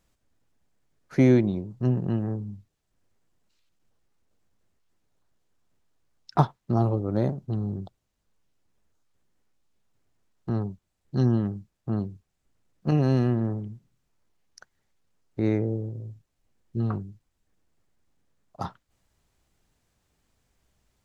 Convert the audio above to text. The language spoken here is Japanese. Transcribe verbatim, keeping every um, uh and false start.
冬に。うんうんうん。あ、なるほどね。うん。うん。うん。うん。うん。うん。えー、うん。あ、